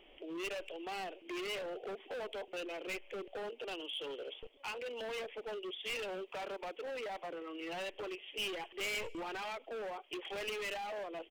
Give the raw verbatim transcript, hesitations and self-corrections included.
pudiera tomar video o fotos del arresto contra nosotros. Ángel Moya fue conducido en un carro patrulla para la unidad de policía de Guanabacoa y fue liberado a las